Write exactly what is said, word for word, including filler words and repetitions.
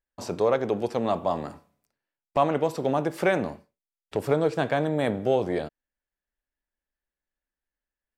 τώρα και το πού θέλουμε να πάμε. Πάμε λοιπόν στο κομμάτι φρένο. Το φρένο έχει να κάνει με εμπόδια.